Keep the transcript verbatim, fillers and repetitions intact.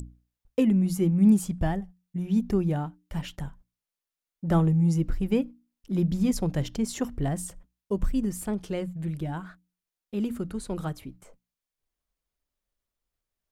et le musée municipal l'Uitoya Kashta. Dans le musée privé, les billets sont achetés sur place au prix de cinq lev bulgares et les photos sont gratuites.